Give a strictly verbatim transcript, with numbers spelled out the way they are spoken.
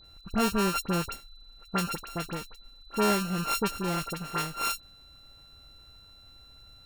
The paper was good, answered Cedric, drawing him swiftly out of the house.